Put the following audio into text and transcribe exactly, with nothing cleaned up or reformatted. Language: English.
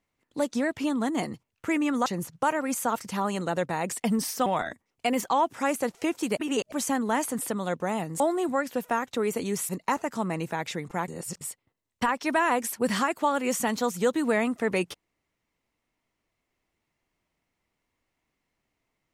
Like European linen, premium lotions, buttery soft Italian leather bags, and so more. And is all priced at fifty to eighty percent less than similar brands. Only works with factories that use an ethical manufacturing practices. Pack your bags with high-quality essentials you'll be wearing for vacation.